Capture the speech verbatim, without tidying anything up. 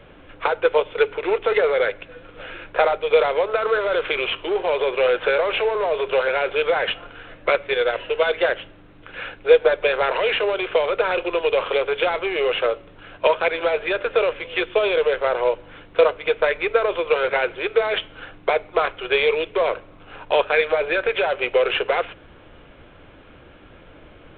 حد فاصله پلور تا گذرک، تردد روان در محور فیروزکوه، آزاد راه تهران شمال و آزاد راه قزوین رشت، مسیر رفت و برگشت. ضمن محورهای شمالی فاقد هر گونه مداخلات جوی میباشند. آخرین وضعیت ترافیکی سایر محورها: ترافیک سنگین در آزاد راه قزوین رشت، بعد محدوده رودبار. آخرین وضعیت جوی: بارش برف